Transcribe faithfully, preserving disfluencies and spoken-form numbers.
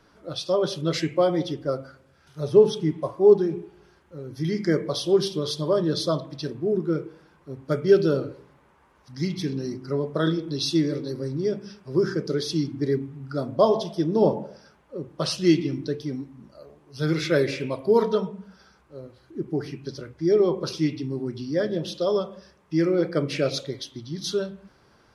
Осталось в нашей памяти как азовские походы, Великое посольство, основание Санкт-Петербурга, победа в длительной кровопролитной Северной войне, выход России к берегам Балтики, но последним таким завершающим аккордом эпохи Петра Первого, последним его деянием стала первая Камчатская экспедиция,